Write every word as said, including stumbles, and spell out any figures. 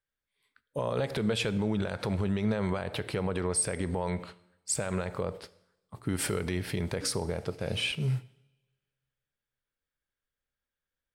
A legtöbb esetben úgy látom, hogy még nem váltja ki a magyarországi bank számlákat a külföldi fintech szolgáltatás.